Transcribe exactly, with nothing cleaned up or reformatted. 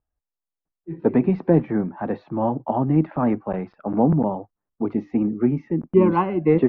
The biggest bedroom had a small, ornate fireplace on one wall, which has seen recent yeah, use right, it did.